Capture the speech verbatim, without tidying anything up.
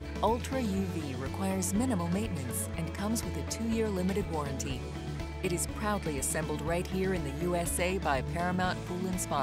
Ultra U V requires minimal maintenance and comes with a two-year limited warranty. It is proudly assembled right here in the U S A by Paramount Pool and Spa.